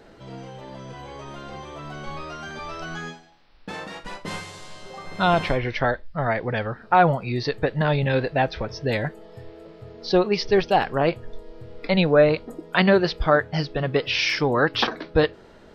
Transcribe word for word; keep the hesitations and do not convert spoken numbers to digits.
Ah, treasure chart. Alright, whatever. I won't use it, but now you know that that's what's there. So at least there's that, right? Anyway, I know this part has been a bit short, but